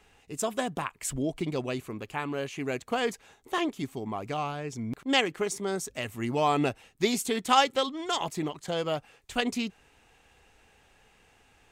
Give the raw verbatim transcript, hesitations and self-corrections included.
It's of their backs walking away from the camera. She wrote, quote, "Thank you for my guys. Merry Christmas, everyone." These two tied the knot in October twenty